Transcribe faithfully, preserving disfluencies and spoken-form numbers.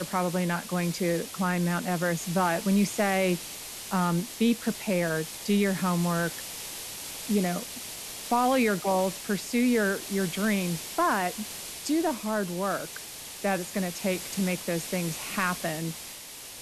You're probably not going to climb Mount Everest, but when you say um, be prepared, do your homework, you know, follow your goals, pursue your, your dreams, but do the hard work that it's going to take to make those things happen.